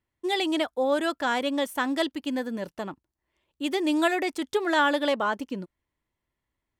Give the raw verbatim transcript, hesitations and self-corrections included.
നിങ്ങൾ ഇങ്ങനെ ഓരോ കാര്യങ്ങൾ സങ്കൽപ്പിക്കുന്നത് നിർത്തണം. ഇത് നിങ്ങളുടെ ചുറ്റുമുള്ള ആളുകളെ ബാധിക്കുന്നു.